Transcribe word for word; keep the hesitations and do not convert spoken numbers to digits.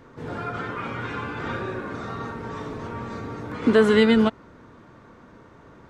Does it even look